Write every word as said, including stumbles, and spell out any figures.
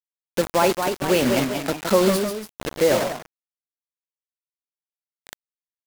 The right wing opposed the bill.